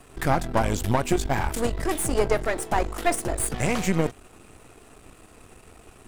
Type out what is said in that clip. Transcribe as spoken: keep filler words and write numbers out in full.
cut by as much as half. We could see a difference by Christmas. Angie